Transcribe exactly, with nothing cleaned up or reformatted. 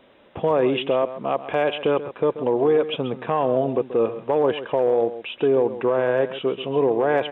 placed, I, I patched up a couple of rips in the cone, but the voice coil still drags, so it's a little raspy